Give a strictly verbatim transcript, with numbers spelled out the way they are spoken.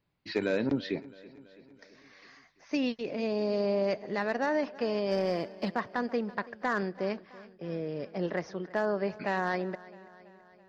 se la denuncia. Sí, eh, la verdad es que es bastante impactante eh, el resultado de esta investigación.